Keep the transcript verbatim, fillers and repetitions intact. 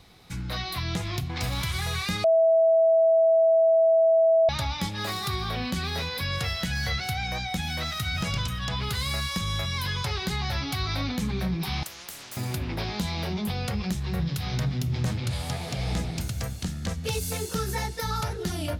Песенку задорную